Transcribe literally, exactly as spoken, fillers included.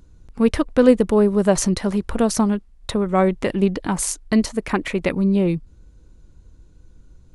We took Billy the boy with us until he put us on a, to a road that led us into the country that we knew.